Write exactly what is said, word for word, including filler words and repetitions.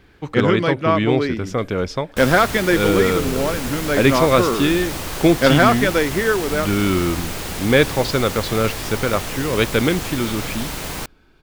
Je trouve que dans les temps que nous vivons, c'est assez intéressant. Euh, Alexandre Astier continue de mettre en scène un personnage qui s'appelle Arthur avec la même philosophie